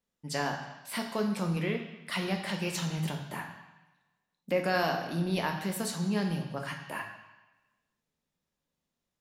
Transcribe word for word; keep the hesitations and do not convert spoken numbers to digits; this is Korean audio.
자, 사건 경위를 간략하게 전해들었다. 내가 이미 앞에서 정리한 내용과 같다.